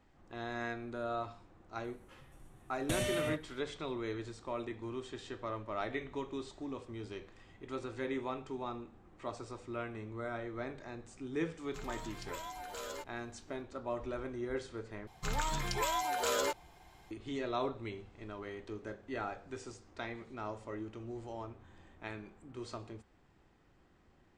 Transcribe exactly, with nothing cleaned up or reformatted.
and uh, I I learnt in a very traditional way, which is called the Guru Shishya Parampara. I didn't go to a school of music. It was a very one-to-one process of learning where I went and lived with my teacher and spent about eleven years with him. He allowed me in a way to that, yeah, this is time now for you to move on and do something.